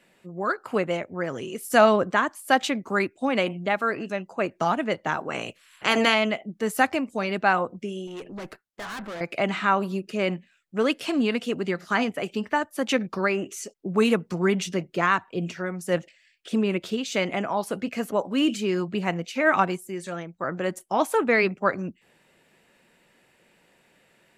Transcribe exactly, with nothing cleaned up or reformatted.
work with it really. So that's such a great point. I never even quite thought of it that way. And then the second point about the like fabric and how you can really communicate with your clients. I think that's such a great way to bridge the gap in terms of communication. And also because what we do behind the chair obviously is really important, but it's also very important